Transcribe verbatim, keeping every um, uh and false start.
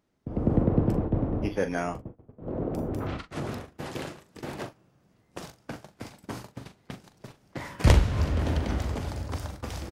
He said no.